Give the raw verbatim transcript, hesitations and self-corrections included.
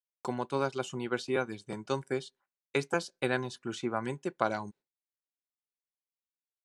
Como todas las universidades de entonces, estas eran exclusivamente para hombres.